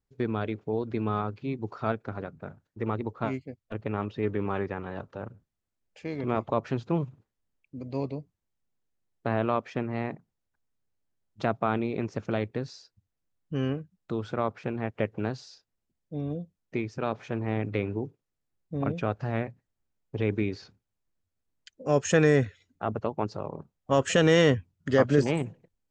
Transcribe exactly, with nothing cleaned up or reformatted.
बीमारी को दिमागी बुखार कहा जाता है, दिमागी ठीक है। बुखार के नाम से ये बीमारी जाना जाता है। ठीक है तो मैं ठीक आपको ऑप्शंस दूं। है, दो दो। पहला ऑप्शन है जापानी इंसेफेलाइटिस। हम्म। दूसरा ऑप्शन है टेटनस। हम्म। तीसरा ऑप्शन है डेंगू। और हम्म। चौथा है रेबीज। Option A. आप बताओ कौन सा होगा। Option A. Option Japanese. A.